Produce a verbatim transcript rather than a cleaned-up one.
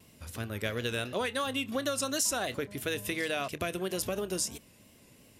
I finally got rid of them. Oh wait, no, I need windows on this side. Quick, before they figure it out. Okay, by the windows, by the windows.